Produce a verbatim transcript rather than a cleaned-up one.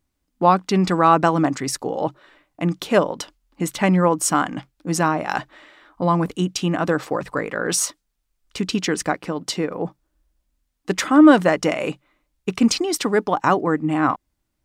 walked into Robb Elementary School and killed his ten-year-old son, Uzziah, along with eighteen other fourth graders. Two teachers got killed, too. The trauma of that day, it continues to ripple outward now.